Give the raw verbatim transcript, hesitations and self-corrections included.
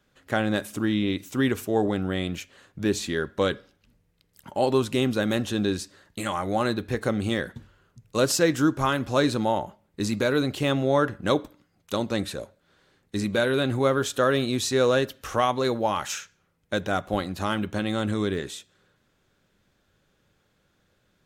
kind of in that three, three to four win range this year. But all those games I mentioned is, you know, I wanted to pick them here. Let's say Drew Pine plays them all. Is he better than Cam Ward? Nope. Don't think so. Is he better than whoever's starting at U C L A? It's probably a wash at that point in time, depending on who it is.